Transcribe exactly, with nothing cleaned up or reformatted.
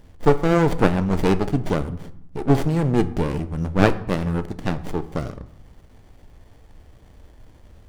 So far as Graham was able to judge, it was near midday when the white banner of the council fell.